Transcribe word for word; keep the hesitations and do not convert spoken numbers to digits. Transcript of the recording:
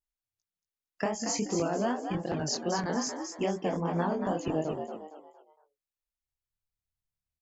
Casa situada entre les Planes i el termenal del Figaró.